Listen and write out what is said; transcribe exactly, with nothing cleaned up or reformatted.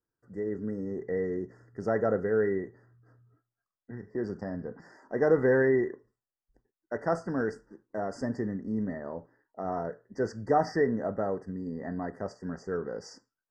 gave me a, because I got a very, here's a tangent. I got a very, a customer uh, sent in an email uh, just gushing about me and my customer service.